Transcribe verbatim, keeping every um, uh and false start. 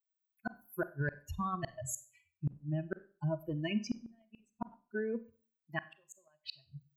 Frederick Thomas, member of the nineteen nineties pop group Natural Selection.